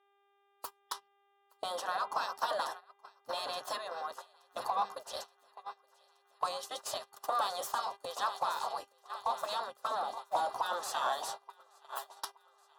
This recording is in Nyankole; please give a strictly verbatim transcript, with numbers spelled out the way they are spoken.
Enjura y'okwakana nereeta ebimuri niko bakugira. Oijuki kukumanyisa ngu kwija kwawe nk'okurya mutomo omu kwa mushanja.